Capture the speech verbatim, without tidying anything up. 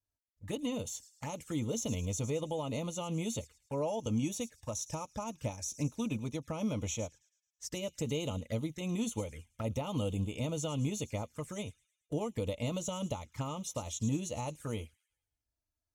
Good news. Ad-free listening is available on Amazon Music for all the music plus top podcasts included with your Prime membership. Stay up to date on everything newsworthy by downloading the Amazon Music app for free or go to amazon dot com slash news ad free.